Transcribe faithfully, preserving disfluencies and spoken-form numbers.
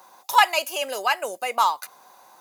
คนในทีมหรือว่าหนูไปบอก